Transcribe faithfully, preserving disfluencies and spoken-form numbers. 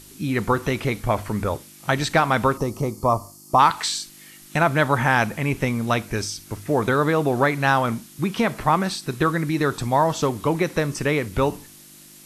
eat a birthday cake puff from Built. I just got my birthday cake puff box, and I've never had anything like this before. They're available right now, and we can't promise that they're going to be there tomorrow, so go get them today at built